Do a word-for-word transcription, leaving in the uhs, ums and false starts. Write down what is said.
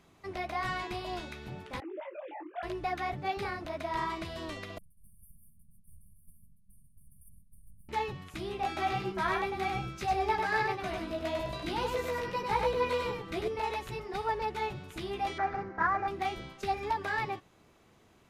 நாங்கதானே கொண்டவர்கள் நாங்கதானே சீடர்களின் பாடங்கள் செல்லமான குழந்தைகள் இயேசு சொன்ன கதைகளில் விண்ணரசின் உவமைகள் சீடர்களின் பாடங்கள் செல்லமான